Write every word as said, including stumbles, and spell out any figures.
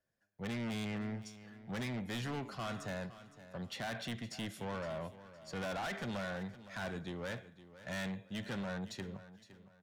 winning memes, winning visual content from ChatGPT four point oh so that I can learn how to do it and you can learn too.